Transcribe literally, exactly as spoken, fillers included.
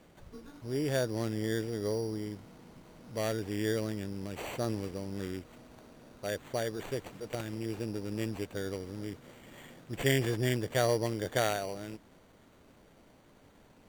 We had one years ago. We bought it a yearling, and my son was only five, five or six at the time. He was into the Ninja Turtles, and we, we changed his name to Cowabunga Kyle. And